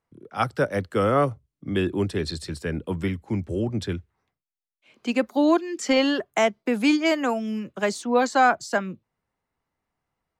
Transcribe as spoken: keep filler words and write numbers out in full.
agter at gøre med undtagelsestilstanden, og vil kunne bruge den til? De kan bruge den til at bevilge nogle ressourcer, som